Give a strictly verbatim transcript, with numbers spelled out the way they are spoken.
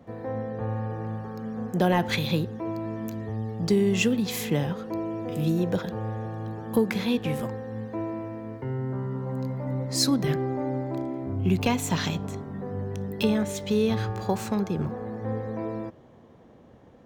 Dans la prairie, de jolies fleurs vibrent au gré du vent. Soudain, Lucas s'arrête et inspire profondément.